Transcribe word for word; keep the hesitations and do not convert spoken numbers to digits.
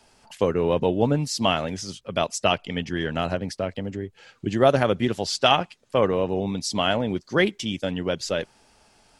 photo of a woman smiling. This is about stock imagery or not having stock imagery. Would you rather have a beautiful stock photo of a woman smiling with great teeth on your website,